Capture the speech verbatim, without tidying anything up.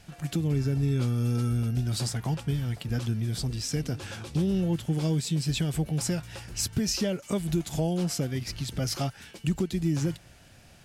plutôt dans les années euh, mille neuf cent cinquante, mais hein, qui date de mille neuf cent dix-sept. On retrouvera aussi une session info concert spéciale off de trance avec ce qui se passera du côté des